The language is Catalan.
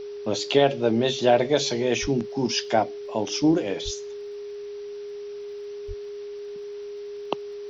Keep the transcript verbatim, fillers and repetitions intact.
L'esquerda més llarga segueix un curs cap al sud-est.